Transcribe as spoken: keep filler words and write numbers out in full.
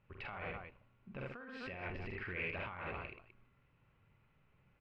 type. The first step is to create the highlight.